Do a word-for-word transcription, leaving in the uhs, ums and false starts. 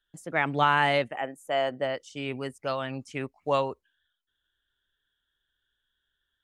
Instagram Live and said that she was going to, quote,